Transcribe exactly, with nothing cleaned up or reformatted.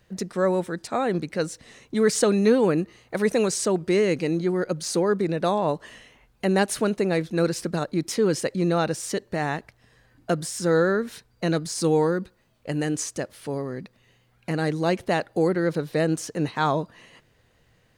to grow over time because you were so new and everything was so big and you were absorbing it all. And that's one thing I've noticed about you too, is that you know how to sit back, observe and absorb, and then step forward. And I like that order of events and how